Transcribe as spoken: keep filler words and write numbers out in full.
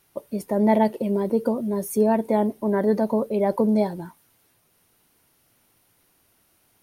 Estandarrak emateko nazioartean onartutako erakundea da.